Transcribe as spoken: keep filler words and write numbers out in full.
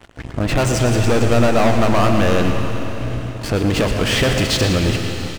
Und ich hasse es, wenn sich Leute bei einer Aufnahme anmelden. Das sollte mich auch beschäftigt ständig.